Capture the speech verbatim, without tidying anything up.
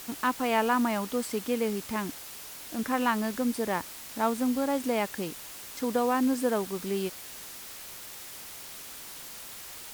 आफाया लामायाव दसे गेलेहैथां. ओंखारलाङो गोमजोरा, रावजोंबो रायज्लायाखै. सौदावआ नोजोराव गोग्लैयो.